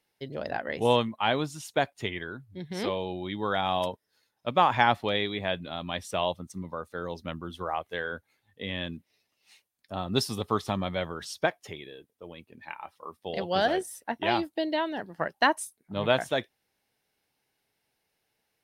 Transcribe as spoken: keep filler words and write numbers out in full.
enjoy that race. Well, I was a spectator, mm-hmm. so we were out about halfway. We had uh, myself and some of our Farrell's members were out there, and um, this was the first time I've ever spectated the Lincoln half or full. It was? I, I thought yeah. you've been down there before. That's no, okay. that's like